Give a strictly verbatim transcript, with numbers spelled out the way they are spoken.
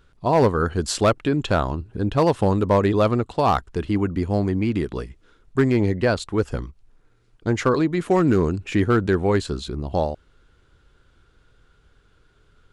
Oliver had slept in town and telephoned about eleven o'clock that he would be home immediately, bringing a guest with him. And shortly before noon, she heard their voices in the hall.